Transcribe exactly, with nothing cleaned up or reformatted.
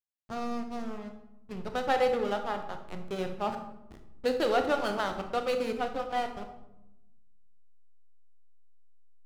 เออๆหญิงก็ไม่ค่อยได้ดูแล้วค่ะจาก Endgame เพราะรู้สึกว่าช่วงหลังๆมันก็ไม่ดีเท่าช่วงแรกเนาะ